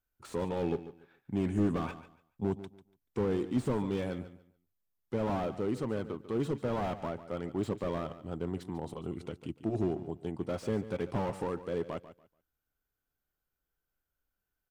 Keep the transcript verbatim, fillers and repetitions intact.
se on ollut niin hyvä, mutta toi ison miehen pelaaja, toi iso, miehen, toi iso pelaajapaikka, niin kuin iso pelaaja, mä en tiedä miksi mä osaan yhtäkkiä puhua, mutta niin kuin tää sentteri, power forward pelipaikka,